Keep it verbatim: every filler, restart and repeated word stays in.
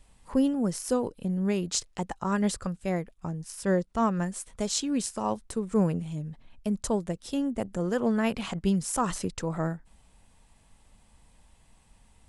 Queen was so enraged at the honors conferred on Sir Thomas that she resolved to ruin him, and told the king that the little knight had been saucy to her.